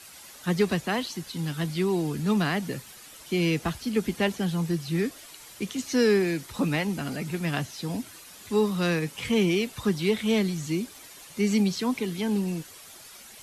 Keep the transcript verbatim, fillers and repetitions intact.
Radio Passage, c'est une radio nomade qui est partie de l'hôpital Saint-Jean-de-Dieu et qui se promène dans l'agglomération pour créer, produire, réaliser des émissions qu'elle vient nous